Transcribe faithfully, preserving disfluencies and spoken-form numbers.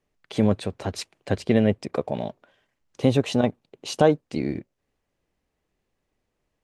気持ちを断ち、断ち切れないっていうか、この、転職しな、したいっていう